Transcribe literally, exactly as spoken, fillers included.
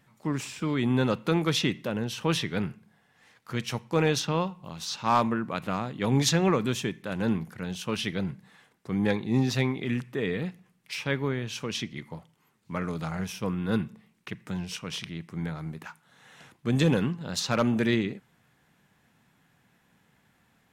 꿀 수 있는 어떤 것이 있다는 소식은 그 조건에서 사함을 받아 영생을 얻을 수 있다는 그런 소식은 분명 인생 일대의 최고의 소식이고 말로 다 할 수 없는 기쁜 소식이 분명합니다. 문제는 사람들이